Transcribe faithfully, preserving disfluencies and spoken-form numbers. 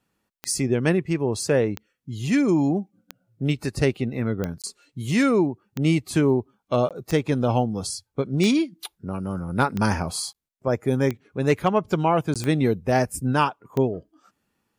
See, there are many people who say, you need to take in immigrants. You need to uh take in the homeless. But me? No, no, no, not in my house. Like when they when they come up to Martha's Vineyard, that's not cool.